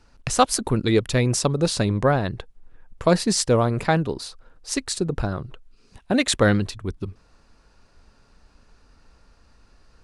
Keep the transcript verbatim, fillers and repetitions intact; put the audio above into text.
I subsequently obtained some of the same brand, Price's Stearine candles, six to the pound, and experimented with them.